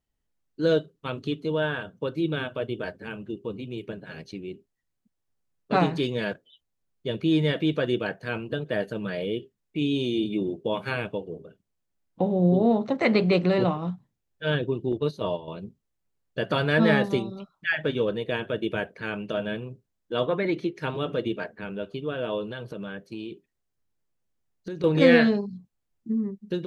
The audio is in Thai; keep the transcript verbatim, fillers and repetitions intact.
เลิกความคิดที่ว่าคนที่มาปฏิบัติธรรมคือคนที่มีปัญหาชีวิตเพราะจริงๆอ่ะอย่างพี่เนี่ยพี่ปฏิบัติธรรมตั้งแต่สมัยพี่อยู่ป .ห้า ป .หก อ่ะโอ้โหตั้งแต่เด็กๆเลยเหรอใช่คุณครูก็สอนแต่ตอนนั้นเเนี่ยสิ่งที่ออได้ประโยชน์ในการปฏิบัติธรรมตอนนั้นเราก็ไม่ได้คิดคำว่าปฏิบัติธรรมเราคิดว่าเรานั่งสมาธิซึ่งตรงคือเนี้ยอืมซึ่ง